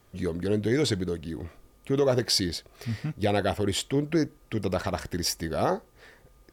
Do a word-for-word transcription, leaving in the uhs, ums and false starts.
ποιο είναι το είδος επιτοκίου και ούτω καθεξής. Mm-hmm. Για να καθοριστούν τούτα τα χαρακτηριστικά,